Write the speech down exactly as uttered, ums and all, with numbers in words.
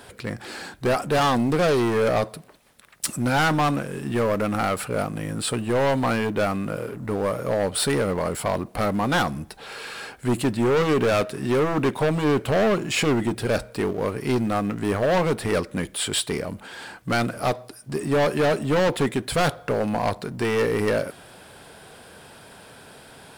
Det, det andra är ju att när man gör den här förändringen så gör man ju den då, avser i varje fall, permanent. Vilket gör ju det att jo, det kommer ju ta tjugo till trettio år innan vi har ett helt nytt system. Men att jag, jag, jag tycker tvärtom att det är